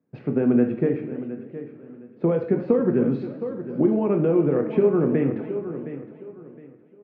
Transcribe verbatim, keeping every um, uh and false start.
for them in education. So as conservatives, we want to know that our children are being taught